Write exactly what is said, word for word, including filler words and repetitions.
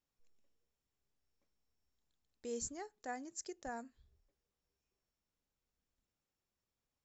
песня танец кита